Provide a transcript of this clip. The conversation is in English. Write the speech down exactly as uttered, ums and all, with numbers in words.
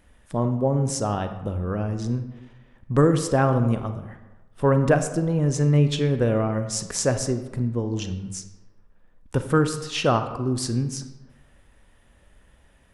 on one side of the horizon, burst out on the other, for in destiny as in nature there are successive convulsions. The first shock loosens,